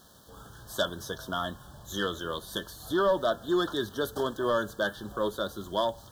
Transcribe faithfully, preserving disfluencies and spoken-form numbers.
seven six nine, zero zero six zero. That Buick is just going through our inspection process as well.